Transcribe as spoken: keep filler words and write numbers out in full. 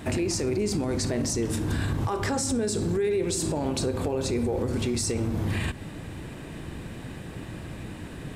So it is more expensive. Our customers really respond to the quality of what we're producing.